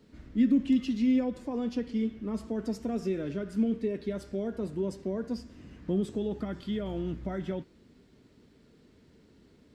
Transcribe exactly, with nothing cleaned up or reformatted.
E do kit de alto-falante aqui nas portas traseiras. Já desmontei aqui as portas, duas portas. Vamos colocar aqui ó, um par de alto